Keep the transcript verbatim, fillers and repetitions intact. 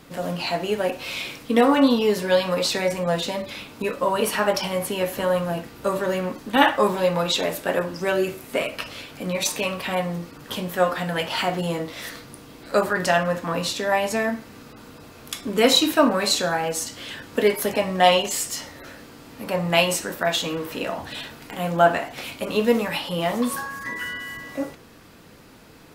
feeling heavy. Like, you know, when you use really moisturizing lotion, you always have a tendency of feeling like overly, not overly moisturized, but a really thick, and your skin kind can feel kind of like heavy and overdone with moisturizer. This, you feel moisturized, but it's like a nice, like a nice refreshing feel, and I love it. And even your hands,